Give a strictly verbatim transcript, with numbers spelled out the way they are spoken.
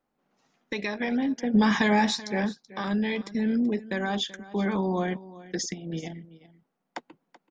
The government of Maharashtra honoured him with the Raj Kapoor Award the same year.